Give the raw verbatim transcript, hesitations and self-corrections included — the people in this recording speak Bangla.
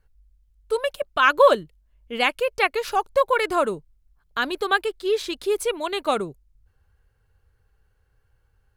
তুমি কি পাগল? র‍্যাকেটটাকে শক্ত করে ধরো। আমি তোমাকে কি শিখিয়েছি মনে করো।